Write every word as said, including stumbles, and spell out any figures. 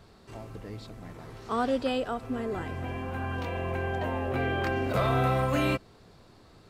all the days of my life. All the day of my life.